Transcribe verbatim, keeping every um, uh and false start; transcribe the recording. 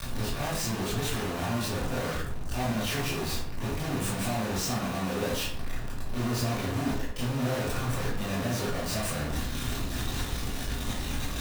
This passing was whispered around the third, common churches, depended from Father to Son among the rich. It was like a root giving away of comfort in a desert of suffering.